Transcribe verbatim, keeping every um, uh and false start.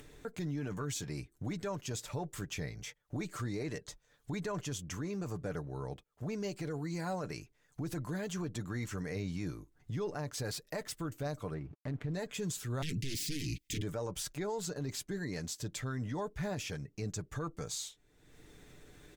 American University, we don't just hope for change, we create it. We don't just dream of a better world, we make it a reality. With a graduate degree from A U, you'll access expert faculty and connections throughout D C to develop skills and experience to turn your passion into purpose.